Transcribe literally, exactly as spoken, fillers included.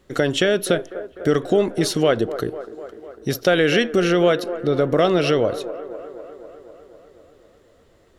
кончаются пирком и свадебкой. И стали жить-поживать, да добра наживать.